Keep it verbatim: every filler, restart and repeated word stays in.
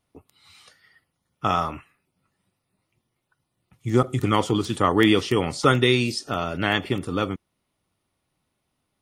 Um, you, you can also listen to our radio show on Sundays, uh, nine p.m. to eleven